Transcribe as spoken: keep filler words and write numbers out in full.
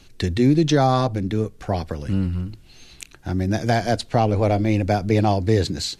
to do the job and do it properly. Mm-hmm. I mean, that, that that's probably what I mean about being all business.